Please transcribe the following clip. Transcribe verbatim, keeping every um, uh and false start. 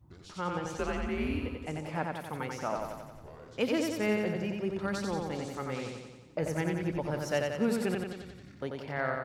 promise that I made and kept for myself. It has been a deeply personal thing for me. As many people have said, who's going to really care